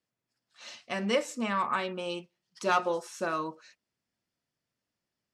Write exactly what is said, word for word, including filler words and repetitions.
And this now I made double, so